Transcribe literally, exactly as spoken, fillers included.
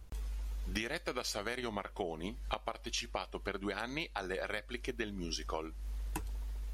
Diretta da Saverio Marconi, ha partecipato per due anni alle repliche del musical.